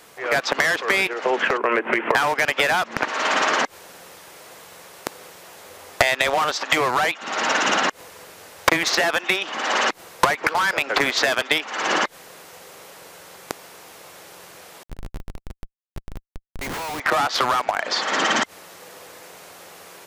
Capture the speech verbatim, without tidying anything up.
We got some airspeed. Hold short runway three four. Now we're going to get up. And they want us to do a right two seventy, right climbing two seventy. Before we cross the runways.